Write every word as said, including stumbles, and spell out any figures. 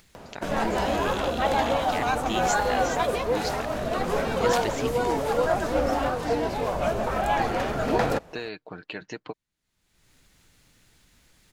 ¿Qué artistas te gustan en específico? De cualquier tipo.